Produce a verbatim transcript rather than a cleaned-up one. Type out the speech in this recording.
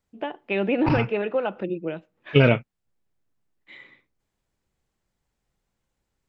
que no tiene nada Ajá, que ver con las películas. claro.